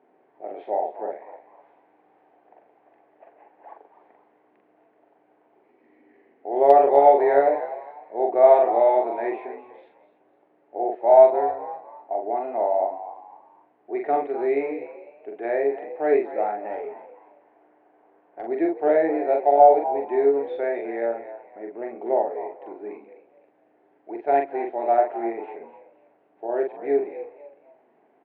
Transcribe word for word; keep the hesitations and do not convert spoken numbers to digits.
Let us all pray. O Lord of all the earth, O God of all the nations, O Father of one and all, we come to Thee today to praise Thy name. And we do pray that all that we do and say here may bring glory to Thee. We thank Thee for Thy creation, for its beauty,